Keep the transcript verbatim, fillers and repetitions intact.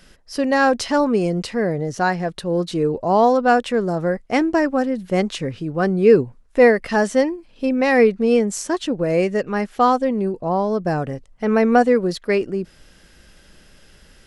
So now tell me in turn, as I have told you, all about your lover, and by what adventure he won you. Fair cousin, he married me in such a way that my father knew all about it, and my mother was greatly